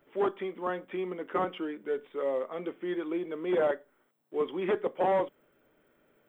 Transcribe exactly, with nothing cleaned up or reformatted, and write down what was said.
fourteenth ranked team in the country that's uh, undefeated leading the M E A C was we hit the pause